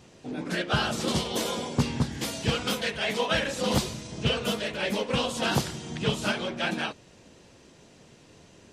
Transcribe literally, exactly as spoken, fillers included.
Un repaso, yo no te traigo versos, yo no te traigo prosa, yo salgo en carnaval.